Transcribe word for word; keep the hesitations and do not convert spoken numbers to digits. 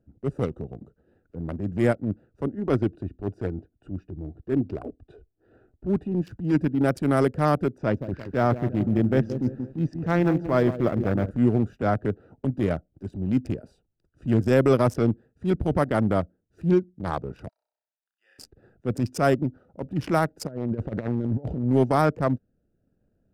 Bevölkerung, wenn man den Werten von über siebzig Prozent Zustimmung denn glaubt. Putin spielte die nationale Karte, zeigte Stärke gegen den Westen, ließ keinen Zweifel an seiner Führungsstärke und der des Militärs. Viel Säbelrasseln, viel Propaganda, viel Nabelschau. Jetzt wird sich zeigen, ob die Schlagzeilen der vergangenen Wochen nur Wahlkampf